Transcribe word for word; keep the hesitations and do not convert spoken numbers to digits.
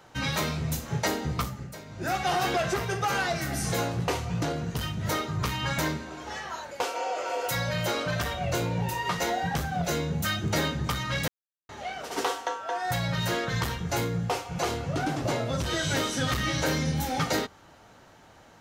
Yokohama, check the vibes.